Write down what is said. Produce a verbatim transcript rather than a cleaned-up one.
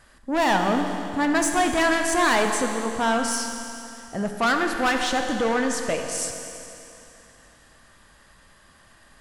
Well, I must lie down outside, said Little Klaus, and the farmer's wife shut the door in his face.